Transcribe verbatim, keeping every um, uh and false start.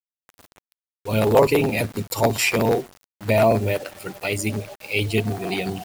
While working at the talk show, Bell met advertising agent William